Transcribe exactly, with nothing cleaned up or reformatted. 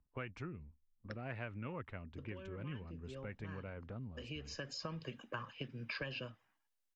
Quite true, but I have no account to give to anyone respecting what I have done last night. He had said something about hidden treasure.